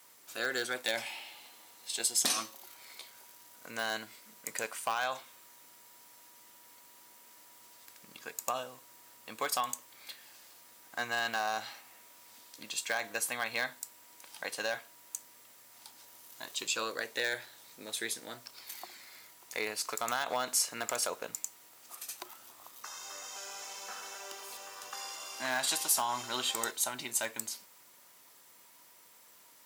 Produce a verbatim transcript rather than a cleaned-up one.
So there it is right there. It's just a song. And then you click File. You click File, Import Song. And then uh, you just drag this thing right here, right to there. That should show it right there, the most recent one. You just click on that once and then press Open. Yeah, it's just a song, really short, seventeen seconds.